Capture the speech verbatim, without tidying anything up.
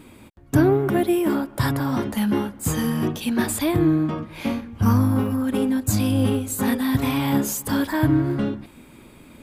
どんぐりをたどってもつきません。森の小さなレストラン。